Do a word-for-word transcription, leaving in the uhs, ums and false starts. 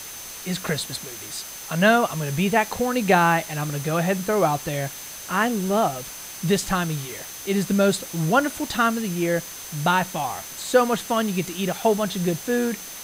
is Christmas movies. I know I'm going to be that corny guy, and I'm going to go ahead and throw out there, I love this time of year. It is the most wonderful time of the year by far. So much fun. You get to eat a whole bunch of good food.